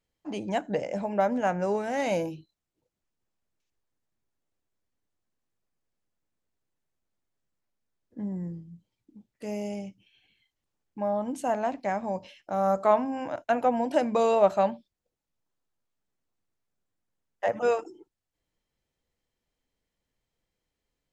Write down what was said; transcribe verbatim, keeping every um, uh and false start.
Đi nhắc để hôm đó mình làm luôn ấy. Ừ. Ok. Món salad cá hồi. Ờ, có anh có muốn thêm bơ vào không? Cái bơ.